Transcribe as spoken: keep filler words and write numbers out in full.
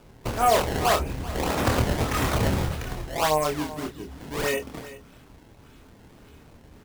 Oh, oh, oh you piece of shit.